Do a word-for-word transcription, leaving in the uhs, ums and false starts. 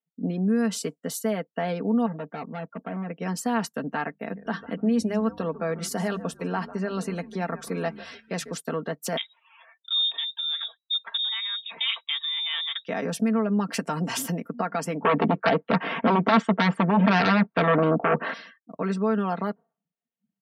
niin myös sitten se, että ei unohdeta vaikkapa energian säästön tärkeyttä. Että niissä neuvottelupöydissä helposti lähti sellaisille kierroksille keskustelut, että se ja jos minulle maksetaan tässä niin kuin takaisin kuitenkin kaikkea. Eli tässä päässä vihreä ajattelu niin kuin, olisi voinut olla rat-